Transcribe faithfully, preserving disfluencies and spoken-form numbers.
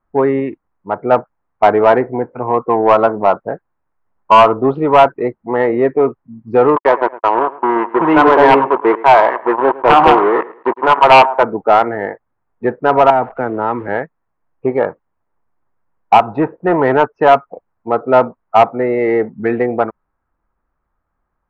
कोई मतलब पारिवारिक मित्र हो तो वो अलग बात है। और दूसरी बात, एक मैं ये तो जरूर कह सकता हूँ कि जितना मैंने आपको देखा है बिजनेस करते हुए, जितना बड़ा आपका दुकान है, जितना बड़ा आपका नाम है, ठीक है, आप जितने मेहनत से आप मतलब आपने ये बिल्डिंग बना